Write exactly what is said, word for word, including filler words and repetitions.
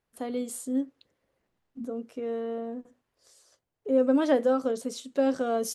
installée ici. Donc, heu et bah, moi j'adore, heu, c'est super, heu,